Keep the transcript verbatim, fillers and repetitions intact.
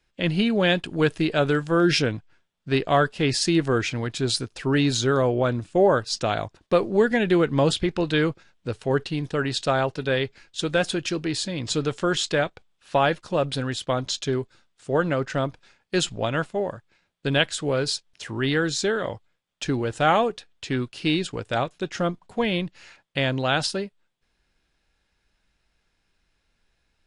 and he went with the other version, the R K C version, which is the three zero one four style. But we're going to do what most people do, the fourteen thirty style today, so that's what you'll be seeing. So the first step, five clubs in response to four no trump, is one or four. The next was three or zero, two without, two keys without the trump queen, and lastly,